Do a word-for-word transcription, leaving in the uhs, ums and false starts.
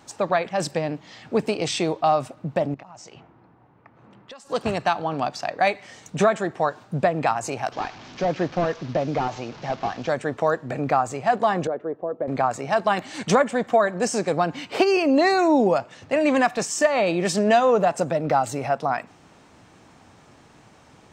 the right has been with the issue of Benghazi. Just looking at that one website, right? Drudge Report, Benghazi headline. Drudge Report, Benghazi headline. Drudge Report, Benghazi headline. Drudge Report, Benghazi headline. Drudge Report, this is a good one. He knew. They didn't even have to say. You just know that's a Benghazi headline.